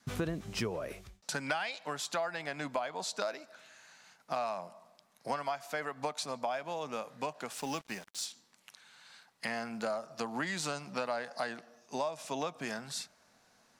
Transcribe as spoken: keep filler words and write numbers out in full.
Confident joy. Tonight, we're starting a new Bible study. Uh, one of my favorite books in the Bible, the book of Philippians. And uh, the reason that I, I love Philippians